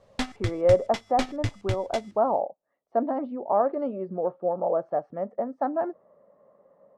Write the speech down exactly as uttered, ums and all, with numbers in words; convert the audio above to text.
period, assessments will as well. Sometimes you are going to use more formal assessments, and sometimes